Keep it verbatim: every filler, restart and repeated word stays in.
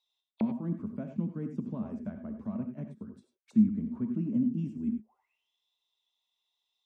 Offering professional-grade supplies backed by product experts so you can quickly and easily